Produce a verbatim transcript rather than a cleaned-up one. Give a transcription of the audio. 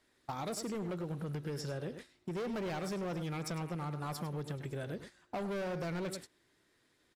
அரசியலையும் உலக கொண்டு வந்து பேசுறாரு. இதே மாதிரி அரசியல்வாதிங்க நினைச்சனால தான் நாடு நாசமா போச்சு அப்படிங்கிறாரு. அவங்க